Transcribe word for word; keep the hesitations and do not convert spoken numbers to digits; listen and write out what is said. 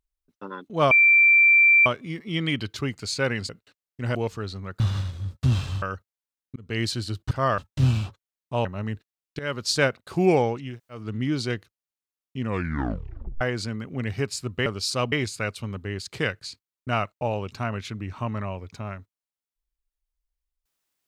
on. Well, uh, you you need to tweak the settings. You know, have woofers in the car, the bass is just car. All I mean, to have it set cool, you have the music. You know, and when it hits the bass, the sub bass, that's when the bass kicks. Not all the time. It should be humming all the time.